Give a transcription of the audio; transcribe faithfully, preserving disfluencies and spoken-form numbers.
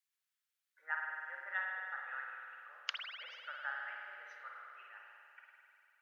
La función del arte paleolítico es totalmente desconocida.